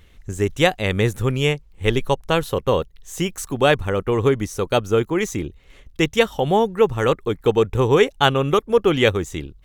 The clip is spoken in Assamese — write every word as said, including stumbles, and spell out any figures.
যেতিয়া এম এছ ধোনীয়ে হেলিকপ্টাৰ শ্বটত ছিক্স কোবাই ভাৰতৰ হৈ বিশ্বকাপ জয় কৰিছিল তেতিয়া সমগ্ৰ ভাৰত ঐক্যবদ্ধ হৈ আনন্দত মতলীয়া হৈছিল।